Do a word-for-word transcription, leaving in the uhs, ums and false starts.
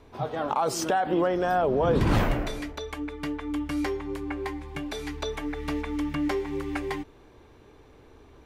I'll stab you right now. What?